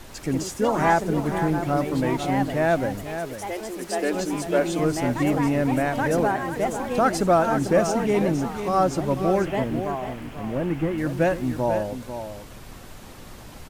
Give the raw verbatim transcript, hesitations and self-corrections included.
can still happen between confirmation and calving. Extension specialist and B B M Matt Miller talks about investigating the cause of abortion and when to get your vet involved.